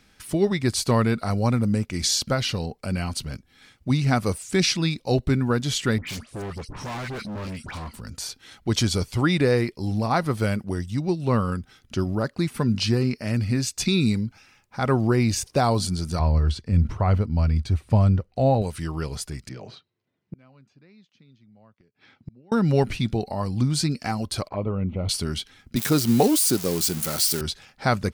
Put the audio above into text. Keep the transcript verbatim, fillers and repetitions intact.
Before we get started, I wanted to make a special announcement. We have officially opened registration for the Private Money Conference, which is a three-day live event where you will learn directly from Jay and his team how to raise thousands of dollars in private money to fund all of your real estate deals. Now, in today's changing market, more and more people are losing out to other investors because most of those investors have the